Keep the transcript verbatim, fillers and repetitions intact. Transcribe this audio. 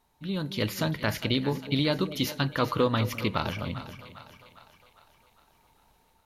Biblion kiel sankta skribo, ili adoptis ankaŭ kromajn skribaĵojn.